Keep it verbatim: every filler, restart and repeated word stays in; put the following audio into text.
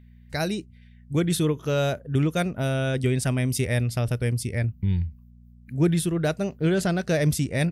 kali gue disuruh ke dulu kan uh, join sama M C N, salah satu M C N. Hmm. Gue disuruh datang udah sana ke M C N,